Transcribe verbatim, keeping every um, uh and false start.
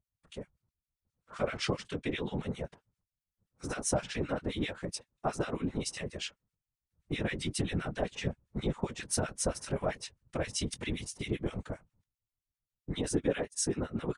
Хорошо, что перелома нет. За Сашей надо ехать, а за руль не сядешь. И родители на даче, не хочется отца срывать, просить привезти ребенка. Не забирать сына на выходные.